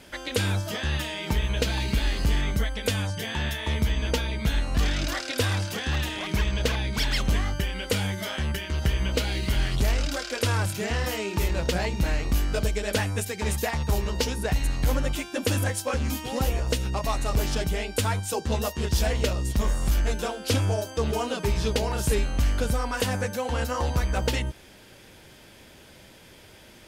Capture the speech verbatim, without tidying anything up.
Recognize game in the bang bang gang. Recognize game in the bang bang gang. Recognize game in the bang bang in the bang bang in the bang bang gang. Recognize game in the bang bang. The bigger the Mac, the sticking his stack on them Trizacs. Coming to kick them physics for you players. About to lace your game tight, so pull up your chairs. Huh. And don't trip off the wannabes you wanna see. Cause I'ma have it going on like the fit.